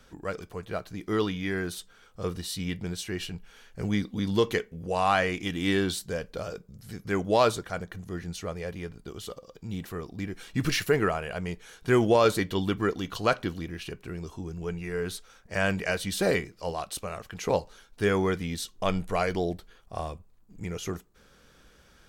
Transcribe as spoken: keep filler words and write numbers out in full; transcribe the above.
rightly pointed out, to the early years of the Xi administration. And we, we look at why it is that uh, th- there was a kind of convergence around the idea that there was a need for a leader. You put your finger on it. I mean, there was a deliberately collective leadership during the Hu and Wen years. And as you say, a lot spun out of control. There were these unbridled, uh, you know, sort of